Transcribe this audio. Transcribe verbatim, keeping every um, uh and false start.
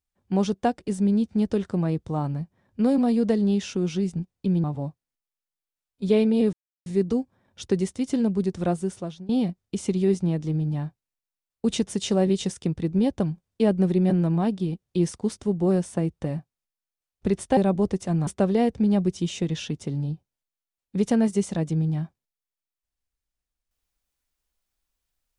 может так изменить не только мои планы, но и мою дальнейшую жизнь и меня. Я имею в виду, что действительно будет в разы сложнее и серьезнее для меня. Учиться человеческим предметам и одновременно магии и искусству боя сайте. Представь, работать она заставляет меня быть еще решительней. Ведь она здесь ради меня.